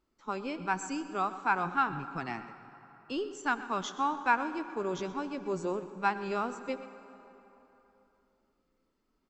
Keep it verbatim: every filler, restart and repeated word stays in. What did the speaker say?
های وسیع را فراهم می کند. این سمپاش‌ها برای پروژه‌های بزرگ و نیاز به